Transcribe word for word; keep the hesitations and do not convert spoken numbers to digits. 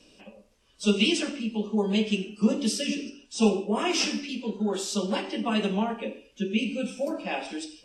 So these are people who are making good decisions. So why should people who are selected by the market to be good forecasters